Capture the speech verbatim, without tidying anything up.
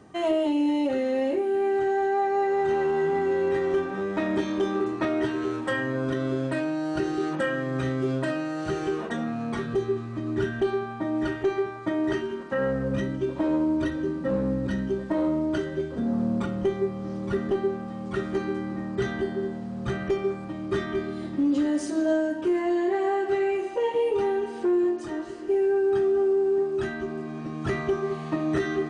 Just look at everything in front of you.